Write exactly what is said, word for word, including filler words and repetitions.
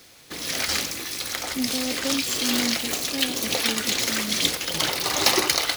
Да, там самая большая, это